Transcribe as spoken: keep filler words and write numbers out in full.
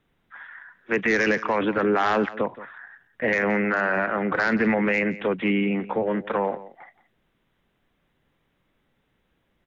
vedere le cose dall'alto, è un, uh, un grande momento di incontro